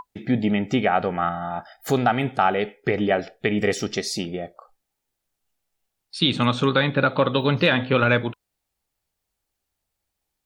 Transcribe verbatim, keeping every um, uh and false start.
più dimenticato ma fondamentale per, gli al- per i tre successivi, ecco. Sì, sono assolutamente d'accordo con te, anche io la reputo